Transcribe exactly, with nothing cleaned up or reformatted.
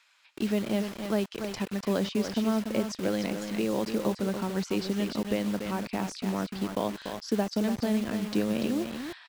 even if like technical issues come up, it's really nice to be able to open the conversation and open the podcast to more people. So that's what I'm planning on doing.